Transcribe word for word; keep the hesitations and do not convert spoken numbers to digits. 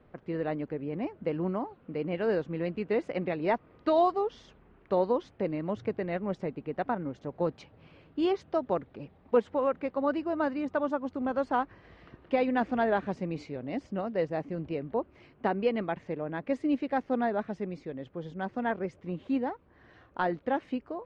A partir del año que viene, del uno de enero de dos mil veintitrés, en realidad todos, todos tenemos que tener nuestra etiqueta para nuestro coche. ¿Y esto por qué? Pues porque, como digo, en Madrid estamos acostumbrados a que hay una zona de bajas emisiones, ¿no?, desde hace un tiempo. También en Barcelona. ¿Qué significa zona de bajas emisiones? Pues es una zona restringida al tráfico